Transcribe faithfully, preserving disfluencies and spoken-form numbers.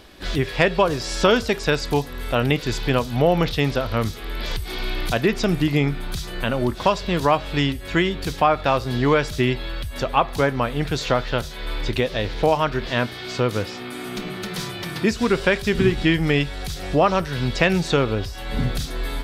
if Headbot is so successful that I need to spin up more machines at home. I did some digging and it would cost me roughly three to five thousand U S D to upgrade my infrastructure to get a four hundred amp service. This would effectively give me one hundred ten servers.